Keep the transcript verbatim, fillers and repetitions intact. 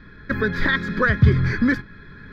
different tax bracket. Miss